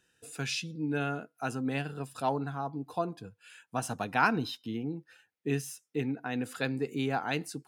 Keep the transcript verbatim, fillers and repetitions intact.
verschiedene, also mehrere Frauen haben konnte. Was aber gar nicht ging, ist in eine fremde Ehe einzubrechen